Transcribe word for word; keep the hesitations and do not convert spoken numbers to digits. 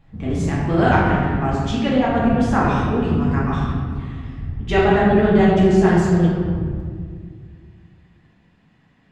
Gadis Apple akan lepas jika didapati bersalah oleh mahkamah. Jabatan Mineral dan Jurusan Semula